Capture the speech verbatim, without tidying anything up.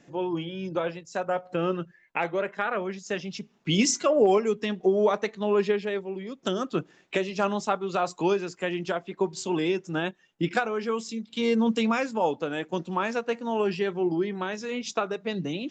evoluindo, a gente se adaptando. Agora, cara, hoje, se a gente pisca o olho, o tempo, a tecnologia já evoluiu tanto que a gente já não sabe usar as coisas, que a gente já fica obsoleto, né? E, cara, hoje eu sinto que não tem mais volta, né? Quanto mais a tecnologia evolui, mais a gente está dependente